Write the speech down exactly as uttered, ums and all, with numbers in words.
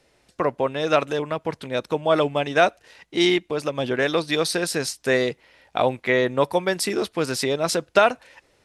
propone darle una oportunidad como a la humanidad y pues la mayoría de los dioses, este, aunque no convencidos, pues deciden aceptar.